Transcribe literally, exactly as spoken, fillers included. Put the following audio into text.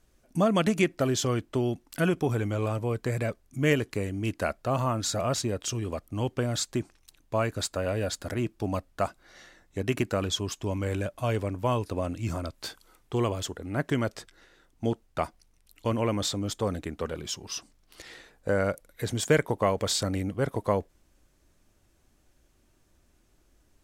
Maailma digitalisoituu. Älypuhelimellaan voi tehdä melkein mitä tahansa. Asiat sujuvat nopeasti, paikasta ja ajasta riippumatta. Ja digitaalisuus tuo meille aivan valtavan ihanat tulevaisuuden näkymät, mutta on olemassa myös toinenkin todellisuus. Esimerkiksi verkkokaupassa, niin verkkokauppa